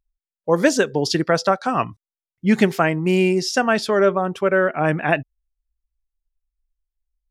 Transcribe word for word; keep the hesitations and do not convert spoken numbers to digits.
or visit bull city press dot com. You can find me semi sort of on Twitter. I'm at